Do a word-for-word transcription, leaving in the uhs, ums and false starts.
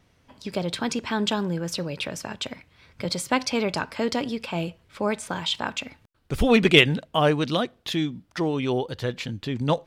you get a twenty pound John Lewis or Waitrose voucher. Go to spectator.co.uk forward slash voucher. Before we begin, I would like to draw your attention to not